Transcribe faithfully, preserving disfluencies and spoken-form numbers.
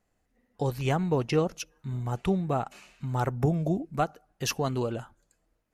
Odhiambo George matumba marbungu bat eskuan duela.